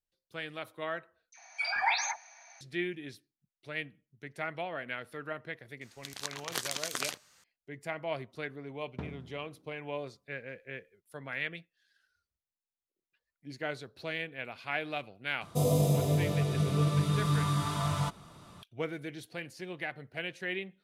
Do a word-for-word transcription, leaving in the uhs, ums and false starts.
playing left guard. This dude is playing big time ball right now. Third round pick, I think in twenty twenty-one. Is that right? Yeah. Big time ball. He played really well. Benito Jones playing well as, uh, uh, from Miami. These guys are playing at a high level. Now, one thing that is a little bit different, whether they're just playing single gap and penetrating